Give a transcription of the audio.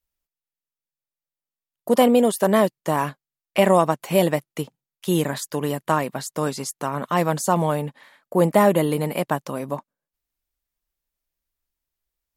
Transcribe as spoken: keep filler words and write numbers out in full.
Kuten minusta näyttää, eroavat helvetti, kiirastuli ja taivas toisistaan aivan samoin kuin täydellinen epätoivo.